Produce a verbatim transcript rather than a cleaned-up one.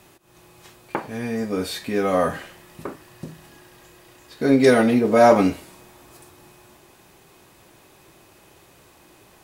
Okay, let's get our, let's go and get our needle valve and